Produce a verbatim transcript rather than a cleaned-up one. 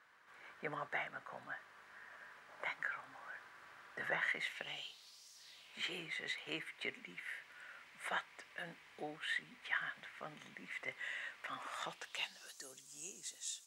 Je mag bij me komen. Denk erom hoor. De weg is vrij. Jezus heeft je lief. Wat een oceaan van liefde. Van God kennen we door Jezus.